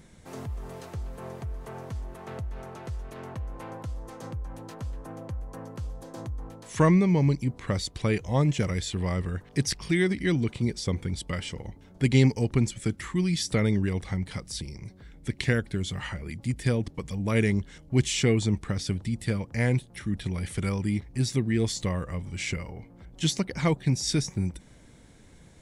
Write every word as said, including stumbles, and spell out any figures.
From the moment you press play on Jedi Survivor, it's clear that you're looking at something special. The game opens with a truly stunning real-time cutscene. The characters are highly detailed, but the lighting, which shows impressive detail and true-to-life fidelity, is the real star of the show. Just look at how consistent